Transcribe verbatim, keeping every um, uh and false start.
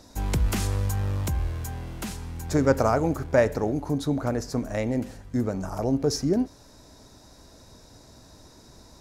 Zur Übertragung bei Drogenkonsum kann es zum einen über Nadeln passieren.